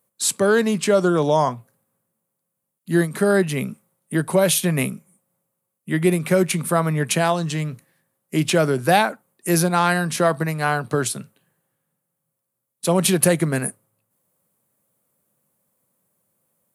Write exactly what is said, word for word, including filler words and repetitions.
spurring each other along. You're encouraging, you're questioning, you're getting coaching from, and you're challenging each other. That is an iron sharpening iron person. So I want you to take a minute.